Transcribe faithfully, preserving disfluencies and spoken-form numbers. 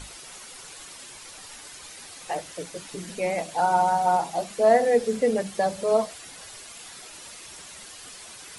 अच्छा तो ठीक है। आ, अगर जैसे मतलब